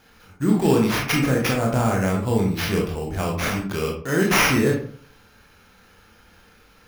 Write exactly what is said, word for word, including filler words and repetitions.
如果你是住在加拿大，然后你是有投票资格，而且